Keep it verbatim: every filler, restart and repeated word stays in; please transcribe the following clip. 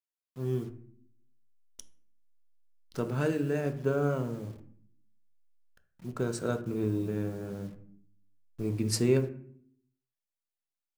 مم. طب هل اللاعب ده، ممكن أسألك من ال- من الجنسية؟